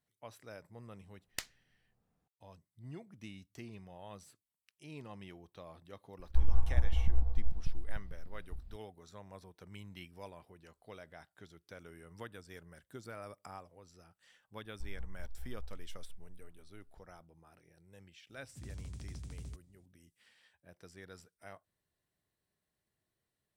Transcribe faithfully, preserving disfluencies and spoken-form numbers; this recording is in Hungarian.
azt lehet mondani, hogy a nyugdíj téma az, én amióta gyakorlatilag kereső típusú ember vagyok, dolgozom, azóta mindig valahogy a kollégák között előjön, vagy azért, mert közel áll hozzá, vagy azért, mert fiatal, és azt mondja, hogy az ő korában már ilyen nem is lesz ilyen intézmény, hogy nyugdíj. Hát azért ez